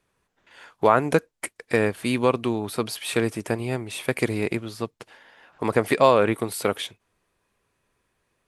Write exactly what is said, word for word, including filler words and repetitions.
وعندك آه، في برضو سب سبيشاليتي تانية مش فاكر هي ايه بالظبط. هما كان في اه ريكونستراكشن.